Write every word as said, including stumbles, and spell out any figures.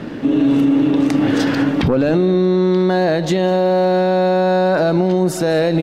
ولما جاء موسى